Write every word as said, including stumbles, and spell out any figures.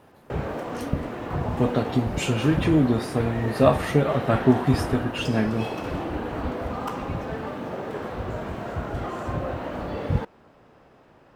Po takim przeżyciu dostaję zawsze ataku histerycznego.